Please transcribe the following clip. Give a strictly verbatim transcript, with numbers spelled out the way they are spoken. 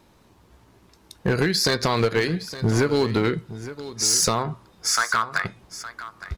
Rue Saint-André, zéro deux, cent Saint-Quentin